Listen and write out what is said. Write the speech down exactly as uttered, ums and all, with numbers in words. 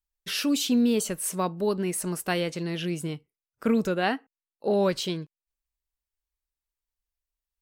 Шущий месяц свободной и самостоятельной жизни. Круто, да? Очень.